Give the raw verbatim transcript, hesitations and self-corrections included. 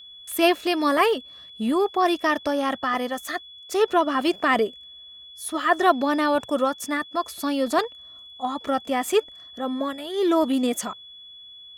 सेफले मलाई यो परिकार तयार पारेर साँच्चै प्रभावित पारे। स्वाद र बनावटको रचनात्मक संयोजन अप्रत्याशित र मनै लोभिने छ।